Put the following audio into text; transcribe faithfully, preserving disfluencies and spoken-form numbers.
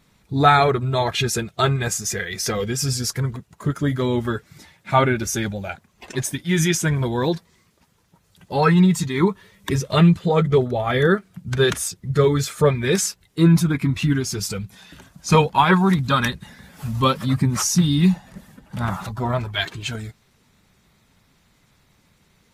loud, obnoxious, and unnecessary. So this is just going to quickly go over how to disable that. It's the easiest thing in the world. All you need to do is unplug the wire that goes from this into the computer system. So I've already done it, but you can see, ah, I'll go around the back and show you.